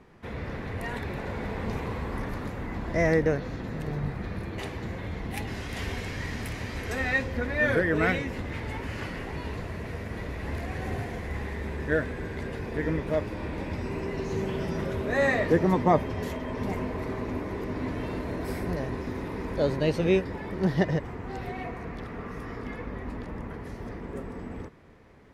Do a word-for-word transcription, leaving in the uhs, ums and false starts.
Hey, how you doing? Hey, come here, bigger, man. Here, take him a puff. Hey. Take him a puff. Yeah. That was nice of you.